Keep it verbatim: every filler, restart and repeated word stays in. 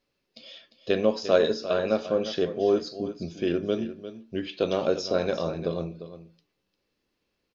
Dennoch sei es einer von Chabrol's guten Filmen, nüchterner als seine anderen.